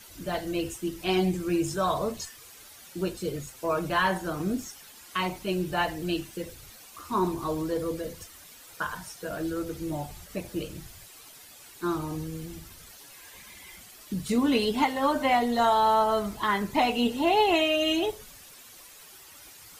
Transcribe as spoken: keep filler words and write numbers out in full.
that makes the end result, which is orgasms, I think that makes it come a little bit faster, a little bit more quickly. Um, Julie, hello there, love. And Peggy, hey.